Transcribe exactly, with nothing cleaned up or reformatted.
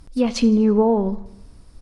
Yet he knew all.